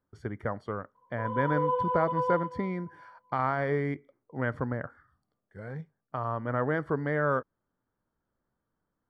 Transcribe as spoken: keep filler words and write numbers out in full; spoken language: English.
city councilor. And then in two thousand seventeen, I ran for mayor. Okay. Um, and I ran for mayor